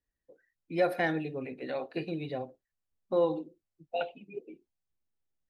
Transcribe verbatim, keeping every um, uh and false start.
या फैमिली को लेके जाओ, कहीं भी जाओ। तो बाकी भी